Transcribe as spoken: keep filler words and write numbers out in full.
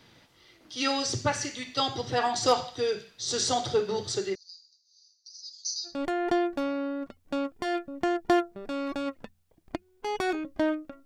qui ose passer du temps pour faire en sorte que ce centre-bourg se développe.